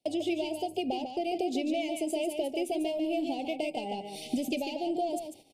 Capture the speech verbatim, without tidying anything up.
राजू श्रीवास्तव की बात करें तो जिम में एक्सरसाइज करते समय उन्हें हार्ट अटैक आया, जिसके बाद उनको